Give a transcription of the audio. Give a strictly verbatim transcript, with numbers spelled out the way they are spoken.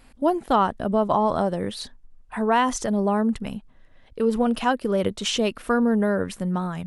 One thought, above all others, harassed and alarmed me. It was one calculated to shake firmer nerves than mine.